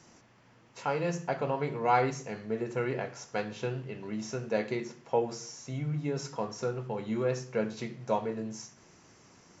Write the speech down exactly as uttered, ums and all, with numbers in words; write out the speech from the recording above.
China's economic rise and military expansion in recent decades pose serious concern for U S strategic dominance